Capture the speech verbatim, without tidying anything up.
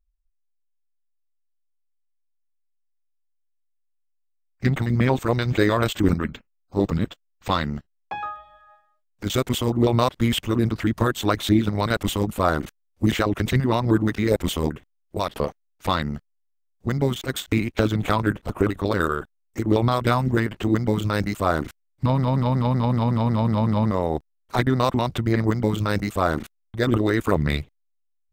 Incoming mail from N K R S two hundred. Open it. Fine. This episode will not be split into three parts like Season one Episode five. We shall continue onward with the episode. What the? Fine. Windows X P has encountered a critical error. It will now downgrade to Windows ninety-five. No no no no no no no no no no no. I do not want to be in Windows ninety-five. Get it away from me.